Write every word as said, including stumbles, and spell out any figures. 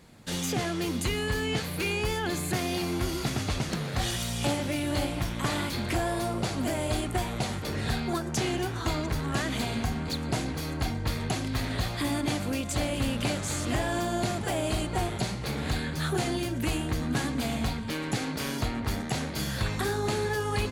Tell me, do you feel the same? Everywhere I go, baby, want you to hold my hand. And if we take it slow, baby, will you be